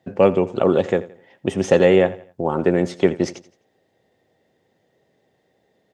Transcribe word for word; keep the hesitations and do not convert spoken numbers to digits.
برضه في الأول والآخر مش مثالية وعندنا insecurities كتير.